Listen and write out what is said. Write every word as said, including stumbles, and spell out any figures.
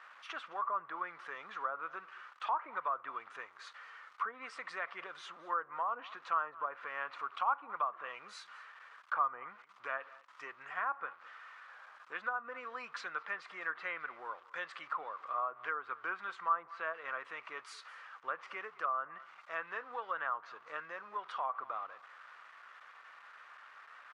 Let's just work on doing things rather than talking about doing things. Previous executives were admonished at times by fans for talking about things coming that didn't happen. There's not many leaks in the Penske Entertainment world, Penske Corp. Uh, there is a business mindset, and I think it's, let's get it done, and then we'll announce it, and then we'll talk about it.